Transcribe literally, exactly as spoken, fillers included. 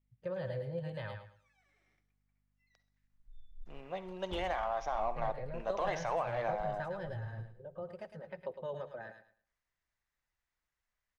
Cái vấn đề này như thế nào? Nó, nó như thế nào là sao không? Là, là, là tốt hay xấu à? Hay là xấu hay là nó có cái cách nào khắc phục không, hoặc là